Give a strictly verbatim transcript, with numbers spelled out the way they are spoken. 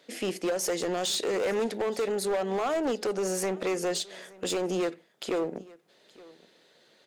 cinquenta, ou seja, nós, é muito bom termos o online e todas as empresas hoje em dia que eu